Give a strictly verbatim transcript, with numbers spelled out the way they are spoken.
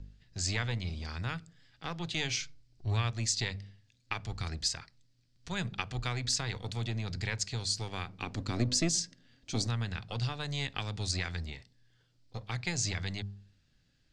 Zjavenie Jána, alebo tiež uhádli ste apokalypsa. Pojem apokalypsa je odvodený od gréckeho slova apokalypsis, čo znamená odhalenie alebo zjavenie. O aké zjavenie